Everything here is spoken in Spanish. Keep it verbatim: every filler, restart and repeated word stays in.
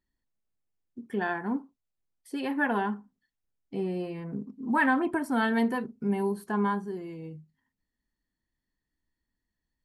Claro, sí, es verdad. Eh, bueno, a mí personalmente me gusta más, eh,